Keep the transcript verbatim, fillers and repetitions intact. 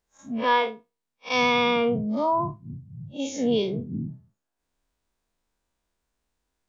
God and do His will.